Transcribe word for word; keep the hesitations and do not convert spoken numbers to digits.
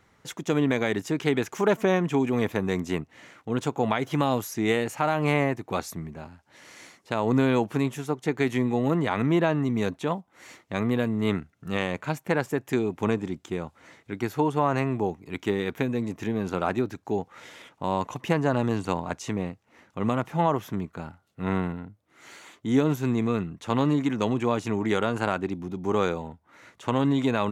십구 점 일 메가헤르츠 케이비에스 쿨 에프엠 조우종의 팬댕진. 오늘 첫 곡 마이티 마우스의 사랑해 듣고 왔습니다. 자, 오늘 오프닝 출석 체크의 주인공은 양미란 님이었죠? 양미란 님, 예, 카스테라 세트 보내드릴게요. 이렇게 소소한 행복, 이렇게 에프엠 댕진 들으면서 라디오 듣고, 어, 커피 한잔 하면서 아침에 얼마나 평화롭습니까? 음. 이현수 님은 전원일기를 너무 좋아하시는 우리 열한 살 아들이 물어요. 전원일기에 나오는